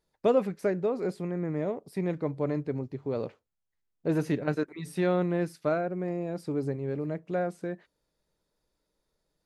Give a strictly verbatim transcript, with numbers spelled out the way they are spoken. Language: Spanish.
Path of Exile dos es un M M O sin el componente multijugador. Es decir, haces misiones, farmeas, subes de nivel una clase.